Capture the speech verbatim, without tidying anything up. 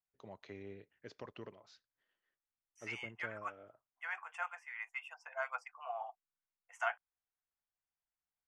como que es por turnos. Sí, Haz de yo había, cuenta, yo había escuchado que Civilization era algo así como StarCraft.